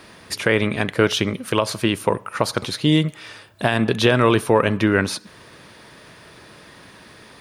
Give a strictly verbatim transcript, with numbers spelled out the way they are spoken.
training and coaching philosophy for cross-country skiing and generally for endurance.